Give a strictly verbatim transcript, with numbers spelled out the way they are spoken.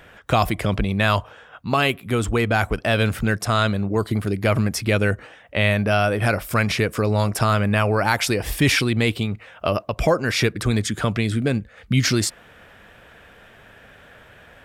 Coffee Company. Now, Mike goes way back with Evan from their time and working for the government together, and uh, they've had a friendship for a long time, and now we're actually officially making a, a partnership between the two companies. We've been mutually